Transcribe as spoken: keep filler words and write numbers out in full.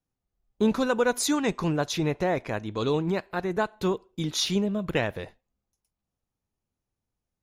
In collaborazione con la Cineteca di Bologna ha redatto "Il cinema breve.